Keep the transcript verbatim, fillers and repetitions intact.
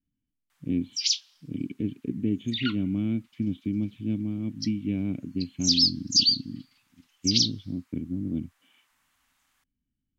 Es, es, de hecho se llama, si no estoy mal, se llama Villa de San Miguel, o San Fernando, bueno.